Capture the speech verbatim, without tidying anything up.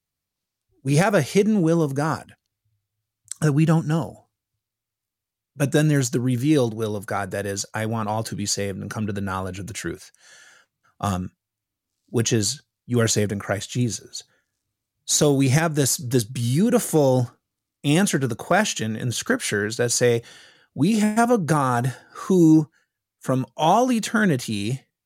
We have a hidden will of God that we don't know. But then there's the revealed will of God that is, I want all to be saved and come to the knowledge of the truth, um, which is you are saved in Christ Jesus. So we have this, this beautiful answer to the question in the scriptures that say, we have a God who from all eternity